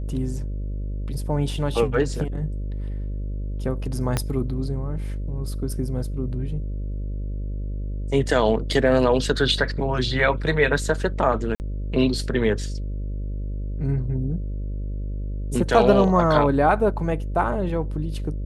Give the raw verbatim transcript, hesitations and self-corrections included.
certeza. Principalmente notebook, é. né? Que é o que eles mais produzem, eu acho. Uma das coisas que eles mais produzem. Então, querendo ou não, o setor de tecnologia é o primeiro a ser afetado, né? Um dos primeiros. Uhum. Você tá dando Então, uma acaba. olhada como é que tá a geopolítica